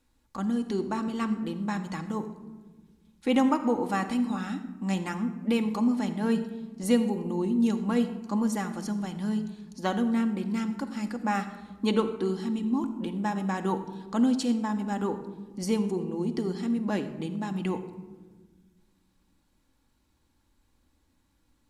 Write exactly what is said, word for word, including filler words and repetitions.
có nơi từ ba mươi lăm đến ba mươi tám độ. Phía Đông Bắc Bộ và Thanh Hóa, ngày nắng, đêm có mưa vài nơi, riêng vùng núi nhiều mây, có mưa rào và dông vài nơi, gió Đông Nam đến Nam cấp hai, cấp ba, nhiệt độ từ hai mươi mốt đến ba mươi ba độ, có nơi trên ba mươi ba độ, riêng vùng núi từ hai mươi bảy đến ba mươi độ.